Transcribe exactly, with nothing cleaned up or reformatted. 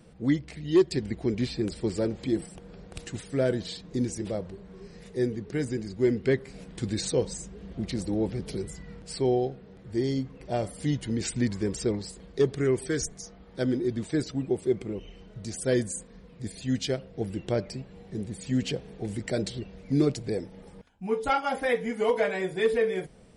We created the conditions for ZANU-P F to flourish in Zimbabwe. And the president is going back to the source, which is the war veterans. So they are free to mislead themselves. April first, I mean, the first week of April decides the future of the party and the future of the country, not them. Mutsvangwa said this organization is